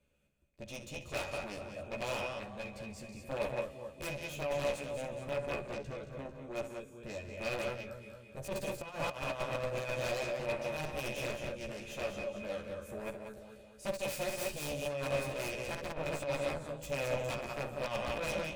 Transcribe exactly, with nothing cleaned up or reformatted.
The G T class win at Le Mans in nineteen sixty-four. In additional lessons and remember they took with Danny Berling. In sixty-five, the championship in Chevrolet American Ford. sixty-six, he was a technical designer to